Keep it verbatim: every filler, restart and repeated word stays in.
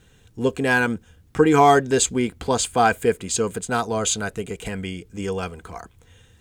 Looking at him pretty hard this week, plus five fifty. So if it's not Larson, I think it can be the eleven car.